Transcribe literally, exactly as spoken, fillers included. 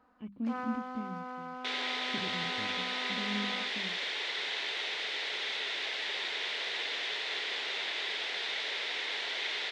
I quite understand, sir, to the answer, but I am not afraid.